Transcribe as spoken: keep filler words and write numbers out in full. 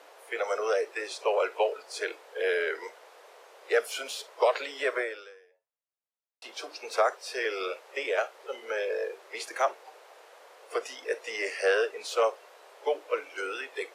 finder man ud af, at det står alvorligt til. Øh, jeg synes godt lige, jeg vil sige tusind tak til D R, som øh, viste kampen, fordi at de havde en så god og lødig dækning.